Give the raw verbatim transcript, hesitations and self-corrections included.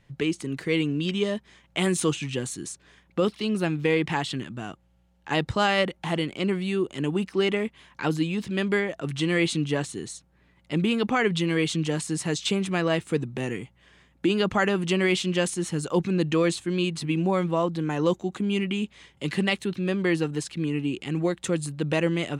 based in creating media and social justice, both things I'm very passionate about. I applied, had an interview, and a week later, I was a youth member of Generation Justice. And being a part of Generation Justice has changed my life for the better. Being a part of Generation Justice has opened the doors for me to be more involved in my local community and connect with members of this community and work towards the betterment of